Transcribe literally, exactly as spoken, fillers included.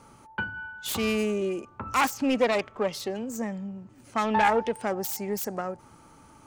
She asked me the right questions and found out if I was serious about